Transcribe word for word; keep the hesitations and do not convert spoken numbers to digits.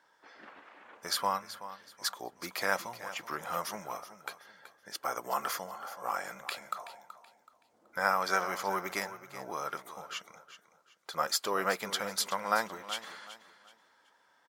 This one is called Be Careful What You Bring Home From Work. It's by the wonderful Ryan Kinkle. Now, as ever before we begin, a word of caution. Tonight's story may contain strong language